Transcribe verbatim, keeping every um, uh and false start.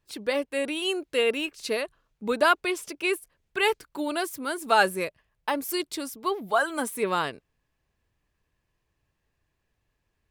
چھ بہترین تٲریخ چھےٚ بداپیسٹ کس پرٛیتھ کوٗنس منٛز واضح، امہ سۭتۍ چھس بہٕ وولسنس یوان۔